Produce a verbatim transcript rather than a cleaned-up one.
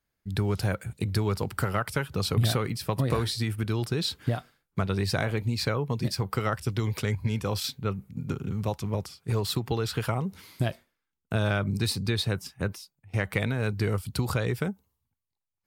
doe het, ik doe het op karakter. Dat is ook ja. zoiets wat oh, ja. positief bedoeld is. Ja. Maar dat is eigenlijk niet zo. Want nee. iets op karakter doen klinkt niet als dat, wat, wat heel soepel is gegaan. Nee. Um, dus dus het, het herkennen, het durven toegeven.